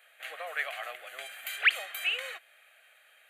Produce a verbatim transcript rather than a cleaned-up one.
过道这嘎达我就有病。